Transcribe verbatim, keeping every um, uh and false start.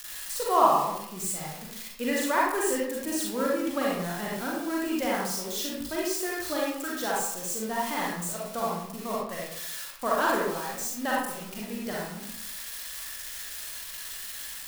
"To all," he said, "it is requisite that this worthy duenna and unworthy damsel should place their claim for justice in the hands of Don Quixote, for otherwise nothing can be done."